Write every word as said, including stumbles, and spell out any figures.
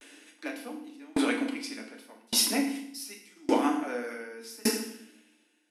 plateforme. Évidemment, vous aurez compris que c'est la plateforme Disney. C'est du lourd. Hein. Euh,